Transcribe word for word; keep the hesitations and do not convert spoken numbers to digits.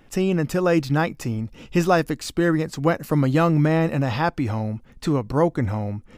Until age nineteen, his life experience went from a young man in a happy home to a broken home,